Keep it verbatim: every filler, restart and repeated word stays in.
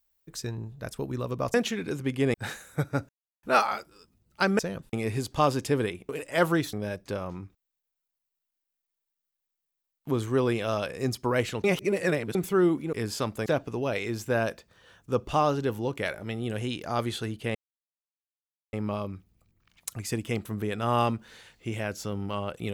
and that's what we love about. I mentioned it at the beginning. no, I'm Sam. His positivity in everything that um, was really uh, inspirational. Yeah, and, and through you know is something step of the way is that the positive look at it. I mean, you know, he obviously he came. came um, like I said, he came from Vietnam. He had some, uh, you